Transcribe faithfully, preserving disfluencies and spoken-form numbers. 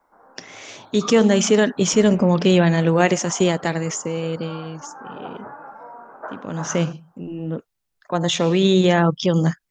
¿Y qué onda? ¿Hicieron, hicieron como que iban a lugares así, atardeceres, eh, tipo, no sé, no- cuando llovía o qué onda?